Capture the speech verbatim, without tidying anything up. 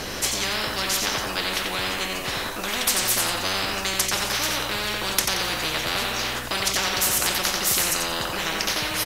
Hier wollte ich mir auch unbedingt holen den Blütenzauber mit Avocadoöl und Aloe Vera. Und ich glaube, das ist einfach ein bisschen so ein Handcreme.